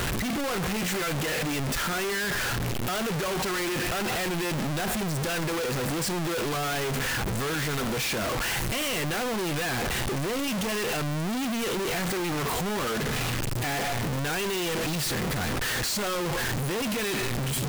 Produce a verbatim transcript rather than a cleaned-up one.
People on Patreon get the entire, unadulterated, unedited, nothing's done to it, it's like listening to it live version of the show. And not only that, they get it immediately after we record at nine a.m. Eastern time. So they get it